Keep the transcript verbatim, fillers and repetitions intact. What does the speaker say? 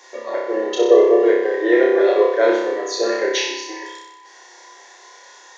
Ha cominciato la propria carriera nella locale formazione calcistica.